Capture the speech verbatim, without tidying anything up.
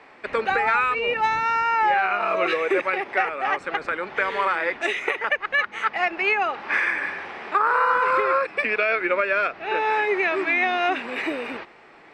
Esto es un te amo. Diablo, este para el carajo. Se me salió un te amo a la ex. En vivo. Ay, mira, mira para allá. Ay, Dios mío.